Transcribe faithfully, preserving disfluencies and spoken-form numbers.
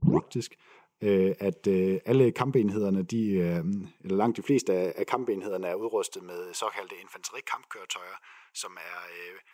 faktisk, øh, at øh, alle kampenhederne, de, øh, eller langt de fleste af, af kampenhederne er udrustet med såkaldte infanterikampkøretøjer, som er øh,